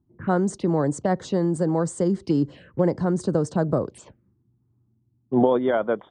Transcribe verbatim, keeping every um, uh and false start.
comes to more inspections and more safety when it comes to those tugboats? Well, yeah, that's